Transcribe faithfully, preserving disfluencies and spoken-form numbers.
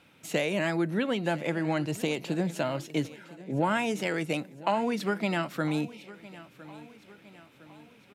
say, and I would really love everyone to say it to themselves, is why is everything always working out for me